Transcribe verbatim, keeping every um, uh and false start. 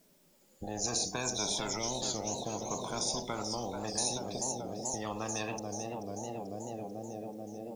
Les espèces de ce genre se rencontrent principalement au Mexique et en Amérique.